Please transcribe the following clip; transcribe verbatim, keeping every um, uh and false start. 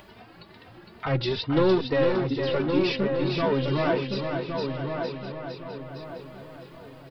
I just know I just that know the tradition is always right.